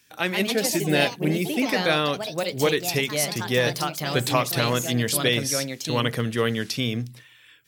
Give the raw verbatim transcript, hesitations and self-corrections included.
I'm, I'm interested, interested in that. When you think, think about what it, what it, what it takes, takes to get the top talent, the top talent in your space to want to come join your team,